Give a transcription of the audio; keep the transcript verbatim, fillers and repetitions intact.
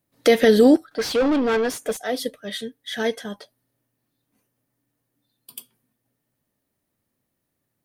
Der Versuch des jungen Mannes, das Eis zu brechen, scheitert.